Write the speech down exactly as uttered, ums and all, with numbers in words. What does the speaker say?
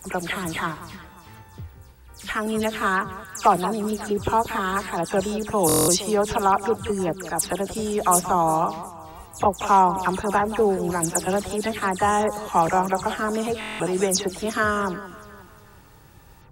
รำคาญค่ะครั้งนี้นะคะก่อนหน้านี้มีคลิปพ่อค้าขายลอตเตอรี่โผล่โซเชียลทะเลาะดุเดือดกับเจ้าหน้าที่อส.ปกครองอำเภอบ้านดุงหลังจากเจ้าหน้าที่นะคะได้ขอร้องแล้วก็ห้ามไม่ให้บริเวณจุดที่ห้าม